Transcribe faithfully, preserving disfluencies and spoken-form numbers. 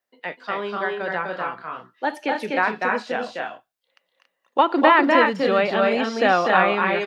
at colleen greco dot com. Let's get Let's you get back, you back to the show. To the show. Welcome, Welcome back, back to the Joy Unleashed Show. I am your